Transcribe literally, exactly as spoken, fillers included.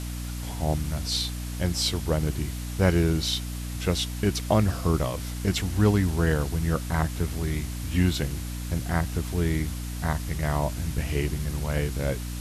calmness and serenity that is just, it's unheard of. It's really rare when you're actively using and actively acting out and behaving in a way that